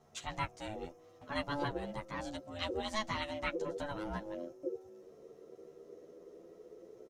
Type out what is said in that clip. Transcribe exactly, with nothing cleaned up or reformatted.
সেটা ডাকতে হবে, অনেক পাতলা পর্যন্ত ডাকতে, আর যদি পুড়ে পুড়ে যায় তাহলে কিন্তু ডাকতে করতে হবে ভালো লাগবে না।